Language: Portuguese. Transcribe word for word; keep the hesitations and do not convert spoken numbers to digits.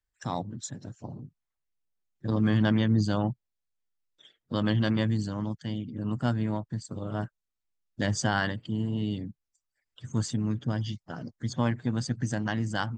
calmo, de certa forma. Pelo menos na minha visão, pelo menos na minha visão, não tem, eu nunca vi uma pessoa dessa área que, que fosse muito agitada. Principalmente porque você precisa analisar